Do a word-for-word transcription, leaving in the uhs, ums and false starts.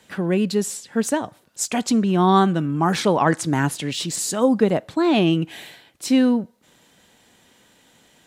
courageous herself, stretching beyond the martial arts masters she's so good at playing to